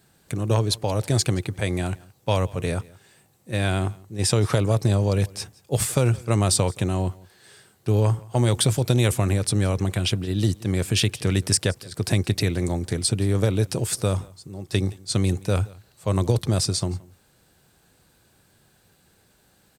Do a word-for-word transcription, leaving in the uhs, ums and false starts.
Och då har vi sparat ganska mycket pengar bara på det. Eh, ni sa ju själva att ni har varit offer för de här sakerna, och då har man ju också fått en erfarenhet som gör att man kanske blir lite mer försiktig och lite skeptisk och tänker till en gång till. Så det är ju väldigt ofta någonting som inte får något gott med sig som